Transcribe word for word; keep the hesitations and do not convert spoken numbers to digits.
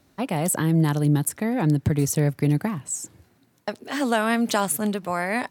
Hi, guys. I'm Natalie Metzger. I'm the producer of Greener Grass. Uh, hello, I'm Jocelyn DeBoer.